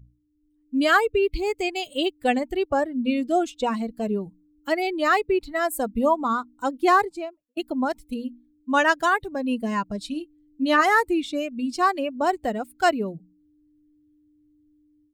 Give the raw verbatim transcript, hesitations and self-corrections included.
ન્યાયપીઠે તેને એક ગણતરી પર નિર્દોષ જાહેર કર્યો અને ન્યાયપીઠના સભ્યોમાં અગિયાર જેમ એક મતથી મડાગાંઠ બની ગયા પછી ન્યાયાધીશે બીજાને બરતરફ કર્યો.